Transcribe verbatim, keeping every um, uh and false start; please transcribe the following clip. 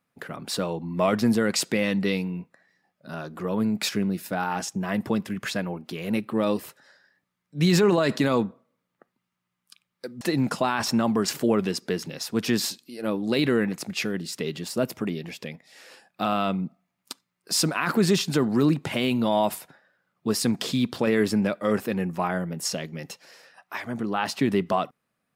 Khurram. So margins are expanding, uh, growing extremely fast, nine point three percent organic growth. These are like, you know, in class numbers for this business, which is, you know, later in its maturity stages. So that's pretty interesting. Um, some acquisitions are really paying off with some key players in the earth and environment segment. I remember last year they bought